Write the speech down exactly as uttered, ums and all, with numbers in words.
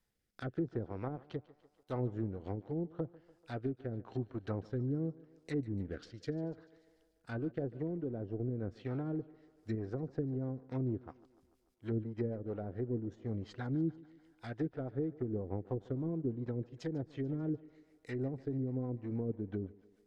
a fait ses remarques dans une rencontre avec un groupe d'enseignants et d'universitaires à l'occasion de la Journée nationale des enseignants en Iran. Le leader de la révolution islamique a déclaré que le renforcement de l'identité nationale et l'enseignement du mode de